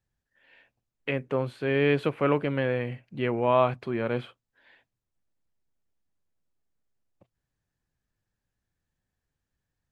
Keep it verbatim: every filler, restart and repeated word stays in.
Entonces eso fue lo que me llevó a estudiar eso.